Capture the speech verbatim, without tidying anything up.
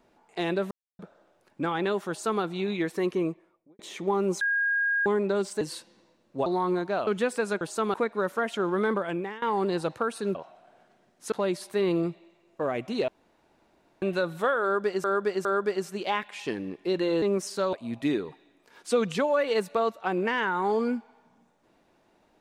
and a verb. Now, I know for some of you, you're thinking, which ones learned those things what long ago? So just as a some quick refresher, remember a noun is a person, place, thing, or idea. And the verb is verb is verb is the action. It is things so you do. So joy is both a noun